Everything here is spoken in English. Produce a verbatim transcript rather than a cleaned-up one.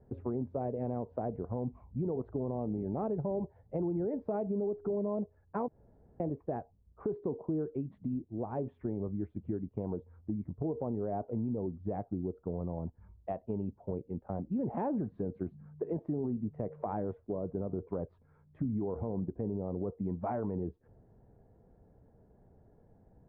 for inside and outside your home. You know what's going on when you're not at home, and when you're inside, you know what's going on out. And it's that crystal clear H D live stream of your security cameras that you can pull up on your app, and you know exactly what's going on at any point in time. Even hazard sensors that instantly detect fires, floods, and other threats to your home, depending on what the environment is